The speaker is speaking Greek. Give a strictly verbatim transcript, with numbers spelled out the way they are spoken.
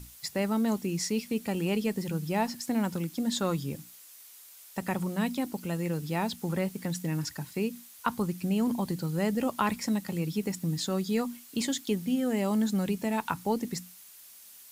πιστεύαμε ότι εισήχθη η καλλιέργεια της ροδιάς στην Ανατολική Μεσόγειο. Τα καρβουνάκια από κλαδί ροδιάς που βρέθηκαν στην ανασκαφή αποδεικνύουν ότι το δέντρο άρχισε να καλλιεργείται στη Μεσόγειο ίσως και δύο αιώνες νωρίτερα από ό,τι πιστεύουμε.